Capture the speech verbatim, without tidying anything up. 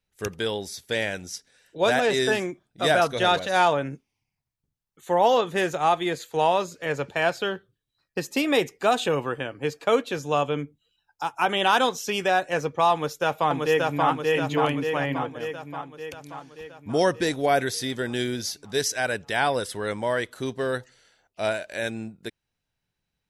for Bills fans. One that last is, thing yes, about Josh ahead, Allen. For all of his obvious flaws as a passer, his teammates gush over him. His coaches love him. I, I mean, I don't see that as a problem with Stefon with Diggs not enjoying playing with him. More big wide receiver news. This out of Dallas, where Amari Cooper uh, and the